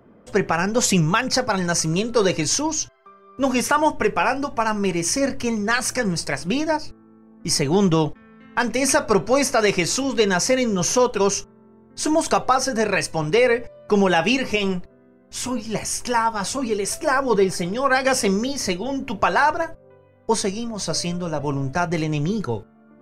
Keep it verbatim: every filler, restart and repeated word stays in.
preparando sin mancha para el nacimiento de Jesús? ¿Nos estamos preparando para merecer que Él nazca en nuestras vidas? Y segundo, ante esa propuesta de Jesús de nacer en nosotros, ¿somos capaces de responder como la Virgen: soy la esclava, soy el esclavo del Señor, hágase en mí según tu palabra? ¿O seguimos haciendo la voluntad del enemigo,